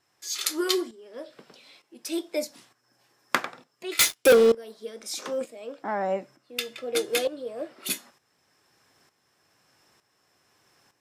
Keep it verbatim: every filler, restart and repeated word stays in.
screw here. You take this big thing right here, the screw thing. Alright. You put it right in here.